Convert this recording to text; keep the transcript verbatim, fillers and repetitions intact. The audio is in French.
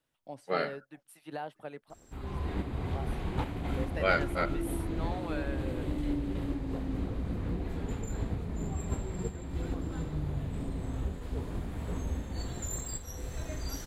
On se ouais. fait deux petits villages pour aller prendre. C'était ouais, intéressant, ouais. mais sinon. Euh...